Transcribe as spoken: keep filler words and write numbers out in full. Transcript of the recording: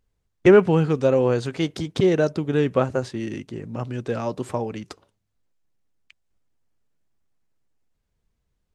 ¿Qué me puedes contar vos de eso? ¿Qué, qué, qué era tu creepypasta así que más miedo te ha dado tu favorito?